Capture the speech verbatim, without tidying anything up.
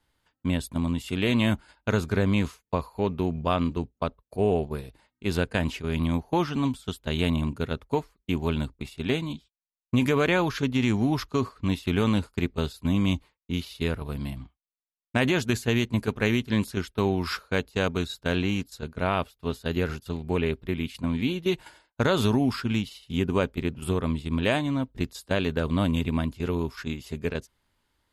местному населению, разгромив по ходу банду Подковы и заканчивая неухоженным состоянием городков и вольных поселений, не говоря уж о деревушках, населенных крепостными и сервами. Надежды советника-правительницы, что уж хотя бы столица, графство содержится в более приличном виде, разрушились, едва перед взором землянина предстали давно не ремонтировавшиеся городские